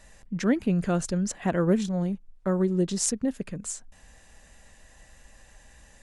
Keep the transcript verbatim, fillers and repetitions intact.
Drinking customs had originally a religious significance.